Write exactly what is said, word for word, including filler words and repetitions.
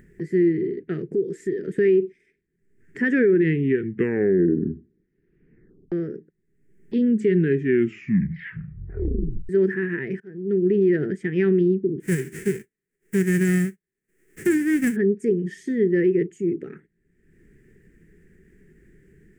就是呃过世了，所以他就有点演到呃阴间的一些事情，之后他还很努力的想要弥补自己，这是一个很警示的一个剧吧。